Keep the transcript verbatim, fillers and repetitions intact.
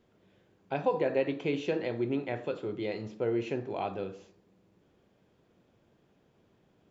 I hope their dedication and winning efforts will be an inspiration to others